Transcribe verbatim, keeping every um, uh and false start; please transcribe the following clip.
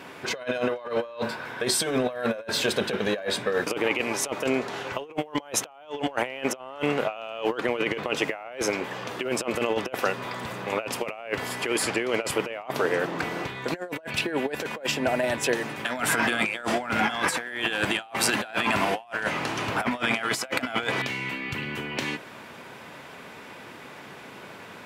trying to underwater weld, they soon learn that it's just the tip of the iceberg. Looking to get into something a little more my style, a little more hands-on, uh, working with a good bunch of guys and doing something a little different. Well, that's what I chose to do, and that's what they offer here. I've never left here with a question unanswered. I went from doing airborne in the military to the opposite, diving in the water. I'm loving every second of it.